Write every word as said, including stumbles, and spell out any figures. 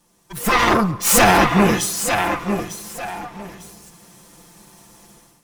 Profound sadness, sadness, sadness.